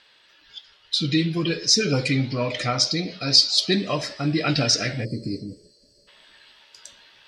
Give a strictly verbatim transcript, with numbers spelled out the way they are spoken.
Zudem wurde Silver King Broadcasting als Spin-off an die Anteilseigner gegeben.